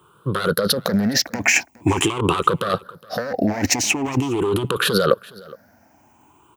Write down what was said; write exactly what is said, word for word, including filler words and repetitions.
भारताचो कम्युनिस्ट पक्ष म्हटल्यार भाकपा हो वर्चस्ववादी विरोधी पक्ष जालो.